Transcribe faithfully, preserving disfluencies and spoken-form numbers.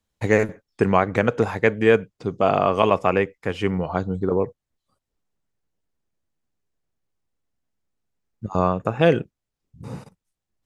حاجات المعجنات الحاجات ديت تبقى غلط عليك كجيم وحاجات من كده برضه. اه طب حلو.